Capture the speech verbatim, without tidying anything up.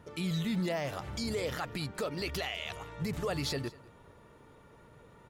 Et lumière, il est rapide comme l'éclair. Déploie à l'échelle de...